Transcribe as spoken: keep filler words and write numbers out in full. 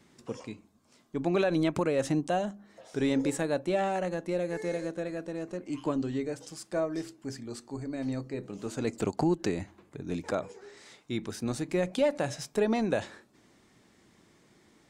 Porque yo pongo a la niña por allá sentada, pero ella empieza a gatear, a gatear, a gatear, a gatear, a gatear, a gatear. Y cuando llega a estos cables, pues si los coge me da miedo que de pronto se electrocute. Pues delicado. Y pues no se queda quieta, eso es tremenda.